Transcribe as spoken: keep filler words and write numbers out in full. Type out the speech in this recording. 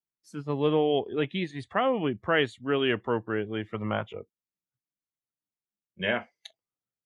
is a little like he's he's probably priced really appropriately for the matchup. Yeah.